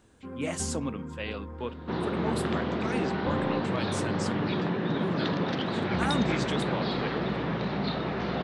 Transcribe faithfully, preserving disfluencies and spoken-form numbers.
Yes, some of them failed, but for the most part, the guy is working on trying to send somebody to the moon, and he's just not there.